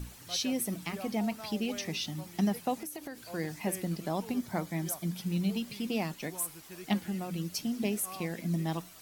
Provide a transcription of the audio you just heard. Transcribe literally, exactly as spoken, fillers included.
She is an academic pediatrician, and the focus of her career has been developing programs in community pediatrics and promoting team-based care in the medical